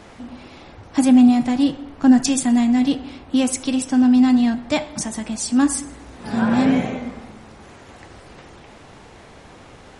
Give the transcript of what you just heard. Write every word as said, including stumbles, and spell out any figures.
はじめにあたり、この小さな祈り、イエス・キリストの皆によってお捧げします。アーメン。